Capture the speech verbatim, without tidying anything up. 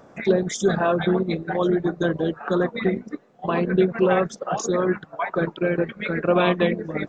Claims to have been involved in the debt collecting, minding clubs, assault, contra- contraband, and more.